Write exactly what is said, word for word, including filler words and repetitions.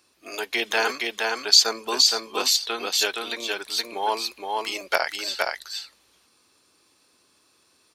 Nagedam, Nagedam resembles Western juggling with small, small bean bags. Bean bags.